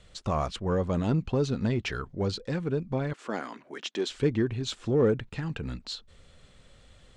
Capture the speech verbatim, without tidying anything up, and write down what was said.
thoughts were of an unpleasant nature was evident by a frown which disfigured his florid countenance.